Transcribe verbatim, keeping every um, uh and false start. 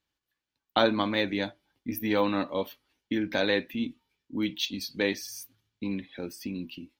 Alma Media is the owner of Iltalehti, which is based in Helsinki.